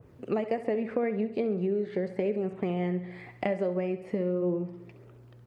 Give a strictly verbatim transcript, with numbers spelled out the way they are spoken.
like I said before, you can use your savings plan as a way to